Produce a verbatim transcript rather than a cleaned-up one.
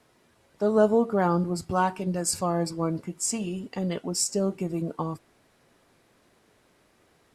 The level ground was blackened as far as one could see, and it was still giving off.